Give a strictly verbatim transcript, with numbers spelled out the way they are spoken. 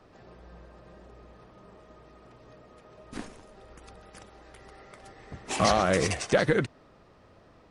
I, Deckard.